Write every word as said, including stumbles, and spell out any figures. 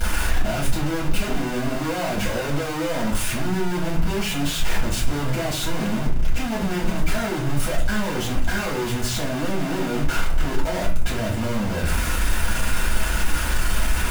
Afterward, Kenny in the garage all day long, fuming with impatience, and spilled gasoline. He would make him carry him for hours and hours with some young woman who ought to have known better.